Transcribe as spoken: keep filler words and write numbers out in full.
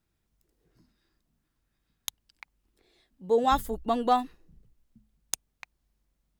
Bowafu gbongbong.